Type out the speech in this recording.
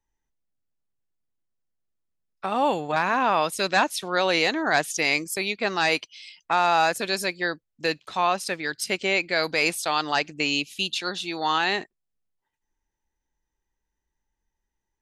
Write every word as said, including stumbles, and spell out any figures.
Oh, wow. So that's really interesting. So you can like uh so does like your the cost of your ticket go based on like the features you want?